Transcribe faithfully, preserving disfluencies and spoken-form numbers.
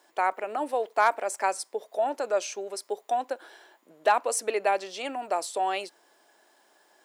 tá? Para não voltar para as casas por conta das chuvas, por conta da possibilidade de inundações.